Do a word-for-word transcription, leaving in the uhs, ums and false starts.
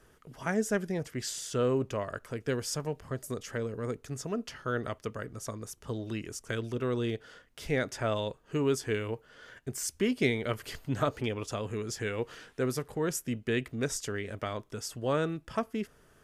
why does everything have to be so dark? Like, there were several parts in the trailer where, like, can someone turn up the brightness on this, please? Because I literally can't tell who is who. And speaking of not being able to tell who is who, there was, of course, the big mystery about this one puffy